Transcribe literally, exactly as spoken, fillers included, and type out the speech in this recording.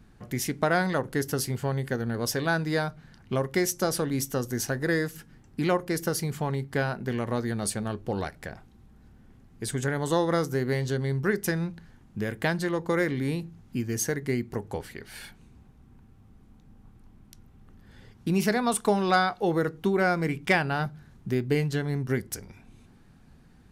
Participarán la Orquesta Sinfónica de Nueva Zelanda, la Orquesta Solistas de Zagreb y la Orquesta Sinfónica de la Radio Nacional Polaca. Escucharemos obras de Benjamin Britten, de Arcangelo Corelli y de Sergei Prokofiev. Iniciaremos con la Obertura Americana de Benjamin Britten.